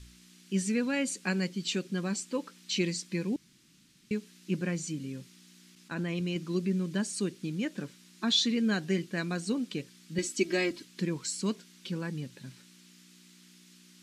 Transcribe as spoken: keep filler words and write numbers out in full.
Извиваясь, она течет на восток через Перу и Бразилию. Она имеет глубину до сотни метров, а ширина дельты Амазонки достигает трехсот километров.